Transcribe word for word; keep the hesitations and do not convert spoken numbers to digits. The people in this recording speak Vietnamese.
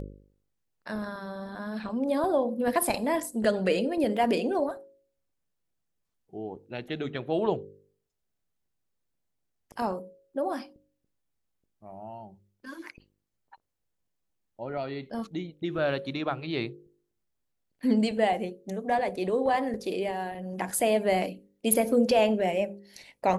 À, không nhớ luôn, nhưng mà khách sạn đó gần biển với nhìn ra biển luôn á. Ồ, là trên đường Trần Phú luôn. Ờ, đúng rồi. Ồ. Đó. Ủa rồi Ờ, đi đi về là chị đi bằng cái gì? đi về thì lúc đó là chị đuối quá nên là chị à, đặt xe về, đi xe Phương Trang về em. Còn